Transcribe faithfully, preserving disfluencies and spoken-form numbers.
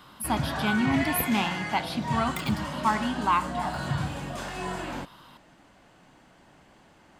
such genuine dismay that she broke into hearty laughter.